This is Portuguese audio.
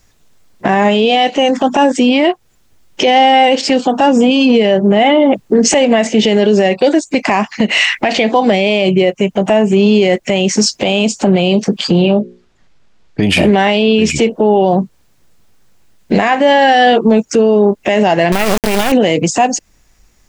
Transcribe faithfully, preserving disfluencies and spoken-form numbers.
Aí é tem fantasia, que é estilo fantasia, né? Não sei mais que gêneros é, que eu vou explicar. Mas tem comédia, tem fantasia, tem suspense também, um pouquinho. Entendi, Mas, entendi. tipo, nada muito pesado, era mais, assim, mais leve, sabe?